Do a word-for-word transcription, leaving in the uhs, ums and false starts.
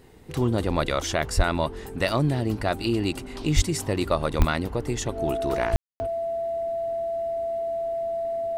Túl nagy a magyarság száma, de annál inkább élik és tisztelik a hagyományokat és a kultúrát.